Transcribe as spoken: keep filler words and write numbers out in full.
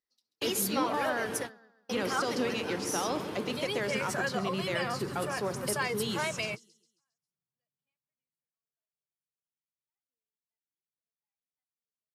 if you are, you know, still doing it yourself, I think that there's an opportunity there to outsource at least.